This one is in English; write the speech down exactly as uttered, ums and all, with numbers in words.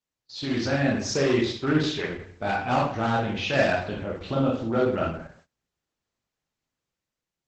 Suzanne saves Brewster by outdriving Shaft in her Plymouth Roadrunner.